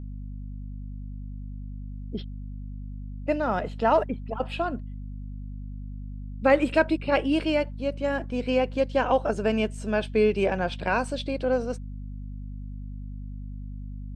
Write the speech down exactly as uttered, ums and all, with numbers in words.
Ich genau, ich glaube ich glaube schon. Weil ich glaube, die K I reagiert ja die reagiert ja auch also, wenn jetzt zum Beispiel die an der Straße steht oder so